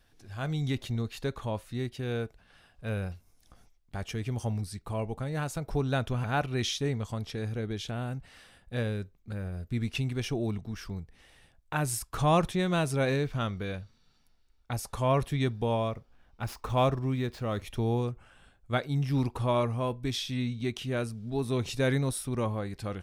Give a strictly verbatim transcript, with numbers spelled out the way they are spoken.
همین یک نکته کافیه که بچه‌ای که میخوان موزیک کار بکنن یا اصلا کلا تو هر رشته‌ای میخوان چهره بشن، بی بی کینگ بشه الگوشون. از کار توی مزرعه پنبه، از کار توی بار، از کار روی تراکتور و این جور کارها بشی یکی از بزرگترین اسطوره‌های تاریخ